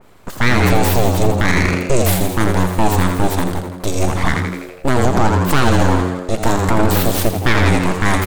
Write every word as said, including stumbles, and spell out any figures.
八二六是已经把日期放得非常非常的低了哈。那如果再有一个东西是大的的话，